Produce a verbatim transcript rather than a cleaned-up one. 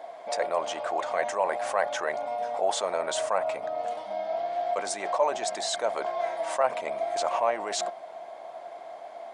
technology called hydraulic fracturing, also known as fracking. But as the ecologists discovered, fracking is a high-risk